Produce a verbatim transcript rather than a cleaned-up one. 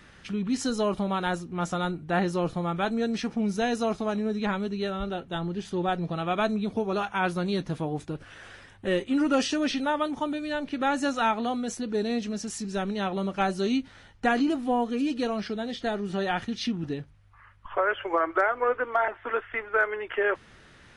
بیست هزار تومان از مثلا ده هزار تومان بعد میاد میشه پانزده هزار تومان. اینو دیگه همه دیگه الان در موردش صحبت میکنن و بعد میگیم خب والا ارزانی اتفاق افتاد. این رو داشته باشید. من اول میخوام ببینم که بعضی از اقلام مثل برنج، مثل سیب زمینی، اقلام غذایی، دلیل واقعی گران شدنش در روزهای اخیر چی بوده؟ خواهش میکنم. در مورد محصول سیب زمینی که